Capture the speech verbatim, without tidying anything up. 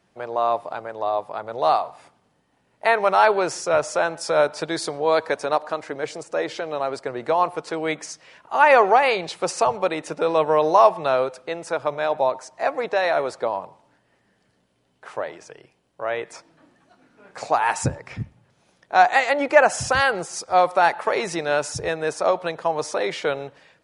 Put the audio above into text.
I'm in love, I'm in love, I'm in love. And when I was uh, sent uh, to do some work at an upcountry mission station and I was going to be gone for two weeks, I arranged for somebody to deliver a love note into her mailbox every day I was gone. Crazy, right? Classic. Uh, and, and you get a sense of that craziness in this opening conversation